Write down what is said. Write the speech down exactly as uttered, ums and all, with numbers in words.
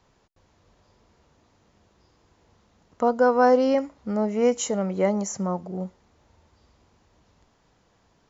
поговорим но вечером я не смогу